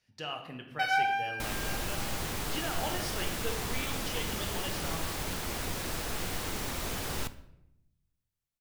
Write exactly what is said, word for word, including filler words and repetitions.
dark and depressing their life. But, you know, honestly, the real, genuine, honest answer